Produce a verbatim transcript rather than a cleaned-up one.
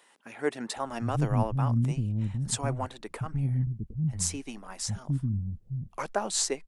I heard him tell my mother all about thee, and so I wanted to come here, and see thee myself. Art thou sick,